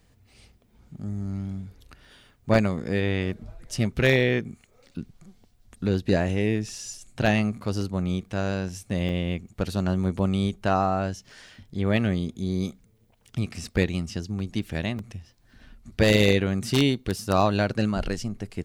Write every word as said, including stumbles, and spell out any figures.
Mm, bueno, eh, siempre los viajes traen cosas bonitas, de personas muy bonitas y bueno, y, y, y experiencias muy diferentes. Pero en sí, pues te voy a hablar del más reciente que